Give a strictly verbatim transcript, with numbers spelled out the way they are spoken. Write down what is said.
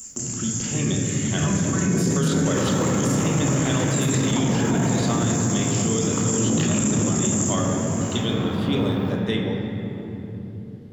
Prepayment penalty. This first question. Prepayment penalties are usually designed to make sure that those who lend the money are given the feeling that they will